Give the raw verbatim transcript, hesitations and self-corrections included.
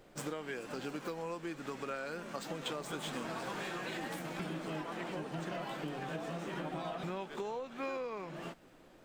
Zdravě, takže by to mohlo být dobré, aspoň částečně. No kódu!